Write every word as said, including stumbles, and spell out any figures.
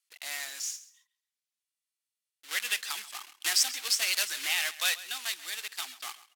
as where did it come from? Now, some people say it doesn't matter, but no, like, where did it come from?